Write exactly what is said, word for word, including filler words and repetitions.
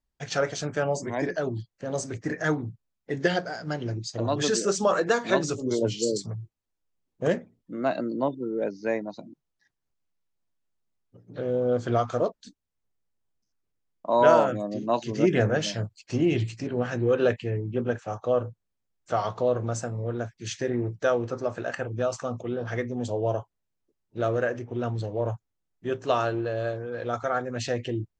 اكش عليك عشان فيها نصب كتير عادي. قوي، فيها نصب كتير قوي. الذهب امن لك بصراحه، مش النصب بيبقى استثمار. الذهب حفظ النصب فلوس بيبقى مش ازاي؟ استثمار. ايه؟ ما- النصب بيبقى ازاي مثلا؟ آه في العقارات. اه لا يعني كتير النصب ده كتير يا بيبقى باشا، كتير كتير. واحد يقول لك يجيب لك في عقار، في عقار مثلا، ويقول لك تشتري وبتاع، وتطلع في الاخر دي اصلا كل الحاجات دي مزوره، الاوراق دي كلها مزوره. يطلع ال- العقار عليه مشاكل،